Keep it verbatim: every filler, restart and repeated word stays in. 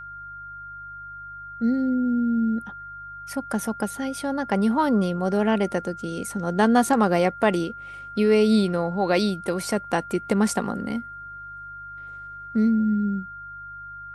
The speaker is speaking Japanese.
うーん。あ、そっかそっか。最初なんか日本に戻られた時、その旦那様がやっぱり ユーエーイー の方がいいっておっしゃったって言ってましたもんね。うーん。